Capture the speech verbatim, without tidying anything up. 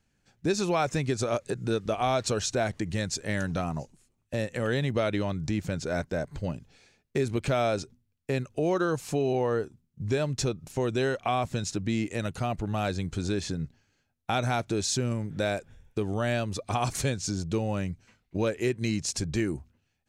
This is why I think it's uh, the the odds are stacked against Aaron Donald or anybody on defense at that point, is because in order for them to for their offense to be in a compromising position, I'd have to assume that the Rams' offense is doing what it needs to do.